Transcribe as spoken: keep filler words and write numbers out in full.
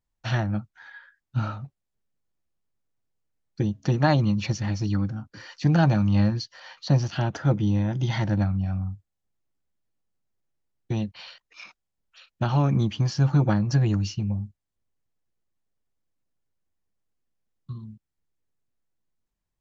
太了。啊、对对，那一年确实还是有的，就那两年算是他特别厉害的两年了。对，然后你平时会玩这个游戏吗？嗯